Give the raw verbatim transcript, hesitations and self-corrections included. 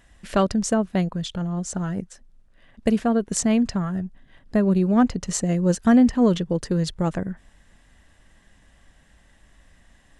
He felt himself vanquished on all sides, but he felt at the same time that what he wanted to say was unintelligible to his brother.